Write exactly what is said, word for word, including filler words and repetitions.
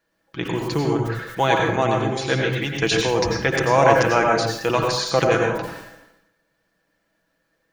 Plikultuur, moekamanide uus lemmik vintage-pood, retro aaretelaegas ja laks garderoob.